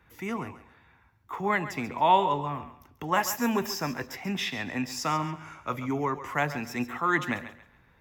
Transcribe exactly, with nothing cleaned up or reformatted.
feeling, quarantined, all alone. Bless them with some attention and some of your presence, encouragement.